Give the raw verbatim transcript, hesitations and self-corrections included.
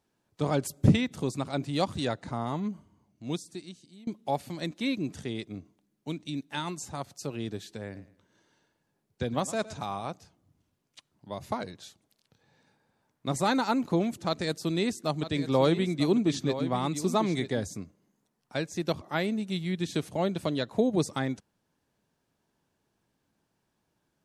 Doch als Petrus nach Antiochia kam, musste ich ihm offen entgegentreten und ihn ernsthaft zur Rede stellen. Denn was er tat, war falsch. Nach seiner Ankunft hatte er zunächst noch mit den Gläubigen, die unbeschnitten waren, zusammengegessen. Als jedoch einige jüdische Freunde von Jakobus eintraten,